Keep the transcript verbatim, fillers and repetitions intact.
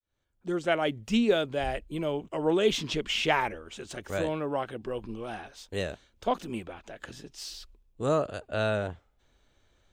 there's that idea that, you know, a relationship shatters. It's like right. throwing a rock at broken glass. Yeah. Talk to me about that, because it's... Well, uh,